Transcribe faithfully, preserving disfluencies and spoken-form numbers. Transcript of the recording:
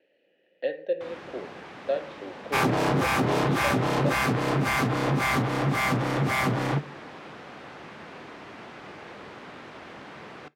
Anthony Poon, Tan Soo Khoon,